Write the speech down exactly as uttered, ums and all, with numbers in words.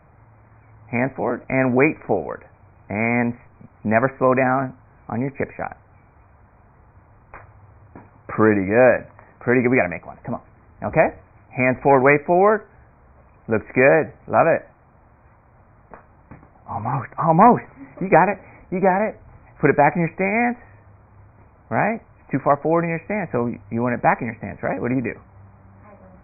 hand forward, and weight forward. And never slow down on your chip shot. Pretty good. Pretty good. We got to make one. Come on. Okay? Hands forward, weight forward. Looks good. Love it. Almost. Almost. You got it. You got it. Put it back in your stance. Right? It's too far forward in your stance, so you want it back in your stance, right? What do you do?